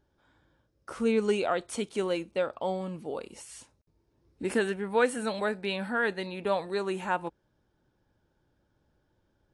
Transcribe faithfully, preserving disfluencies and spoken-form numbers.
clearly articulate their own voice. Because if your voice isn't worth being heard, then you don't really have a